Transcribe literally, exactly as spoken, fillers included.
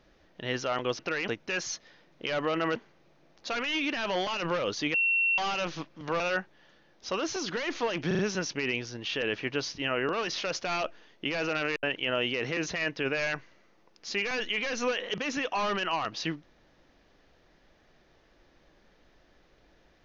and his arm goes three, like this. You got bro number, so I mean you can have a lot of bros, so you got a lot of brother. So this is great for like business meetings and shit. If you're just, you know, you're really stressed out, you guys don't have, you know, you get his hand through there. So you guys, you guys are basically arm in arm. So you